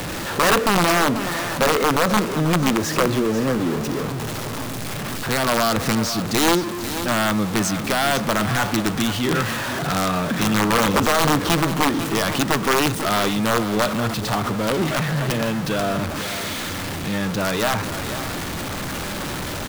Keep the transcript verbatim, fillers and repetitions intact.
Let it be known that it, it wasn't easy to schedule an interview with you. I got a lot of things to do. Uh, I'm a busy guy, but I'm happy to be here uh, in your room. As long as you keep it brief. Yeah, keep it brief. Uh, you know what not to talk about. and, uh, and uh, yeah.